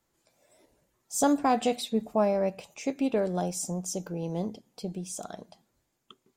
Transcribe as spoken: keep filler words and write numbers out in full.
Some projects require a contributor license agreement to be signed.